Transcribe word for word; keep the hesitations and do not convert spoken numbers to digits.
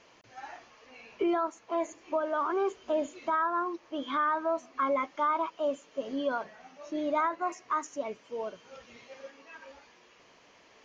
Los espolones estaban fijados a la cara exterior, girados hacia el foro.